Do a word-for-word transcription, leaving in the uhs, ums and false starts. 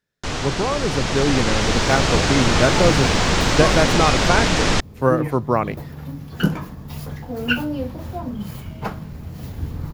LeBron is a billionaire with a capital B. That doesn't. That that's not a factor for for Bronny.